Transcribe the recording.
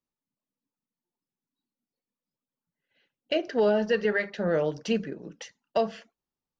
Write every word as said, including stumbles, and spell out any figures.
It was the directorial debut of